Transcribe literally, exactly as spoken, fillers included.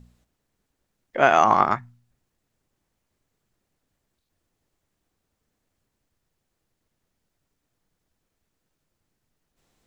ก็อ๋อ